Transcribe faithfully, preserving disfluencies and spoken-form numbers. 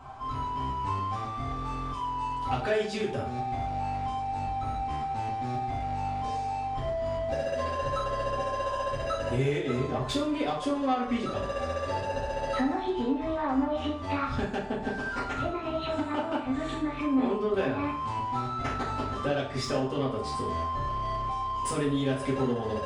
赤い絨毯。えー、えー、アクションゲー、アクション アールピージー か。その日人類は思い知った。ジェネレーションが続きますね。本当だよ。堕落した大人たちとそれにイラつく子供の